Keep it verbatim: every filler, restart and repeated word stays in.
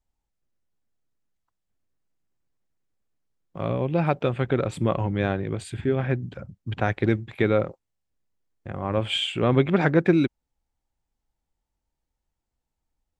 آه والله حتى أنا فاكر اسمائهم يعني، بس في واحد بتاع كريب كده، يعني ما اعرفش، انا بجيب الحاجات اللي